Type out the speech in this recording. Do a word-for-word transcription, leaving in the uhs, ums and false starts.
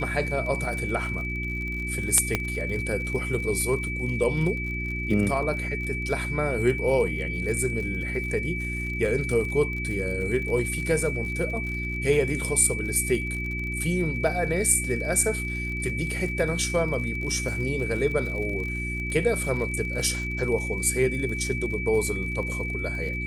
حاجه قطعه اللحمه في الستيك، يعني انت تروح لجزار تكون ضامنه يقطع لك حته لحمه ريب اي، يعني لازم الحته دي يا انتركوت يا ريب اي في كذا منطقه هي دي الخاصه بالستيك. في بقى ناس للاسف تديك حته ناشفه ما بيبقوش فاهمين غالبا او كده، فما بتبقاش حلوه خالص، هي دي اللي بتشد وبتبوظ الطبخه كلها يعني.